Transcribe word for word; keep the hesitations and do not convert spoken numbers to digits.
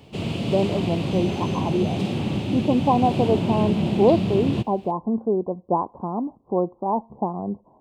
then eventually to audio. You can sign up for the challenge for free at daffin creative dot com forward slash challenge